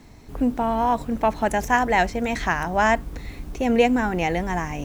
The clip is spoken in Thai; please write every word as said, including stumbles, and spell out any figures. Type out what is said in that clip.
คุณปอคุณปอพอจะทราบแล้วใช่ไหมคะว่าที่เอ็มเรียกมาวันนี้เรื่องอะไร